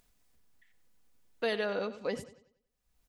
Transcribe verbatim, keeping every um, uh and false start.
Pero pues